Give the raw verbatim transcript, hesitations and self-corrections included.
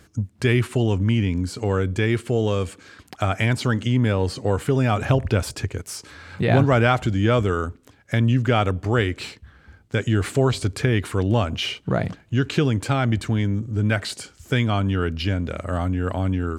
day full of meetings or a day full of uh, answering emails or filling out help desk tickets, yeah. one right after the other, and you've got a break that you're forced to take for lunch, right? You're killing time between the next thing on your agenda or on your on your